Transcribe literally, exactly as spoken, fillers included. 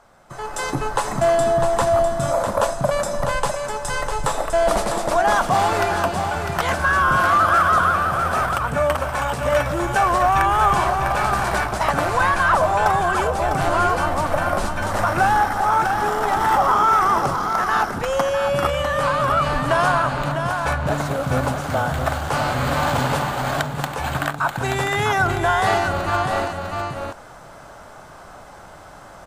I feel nice.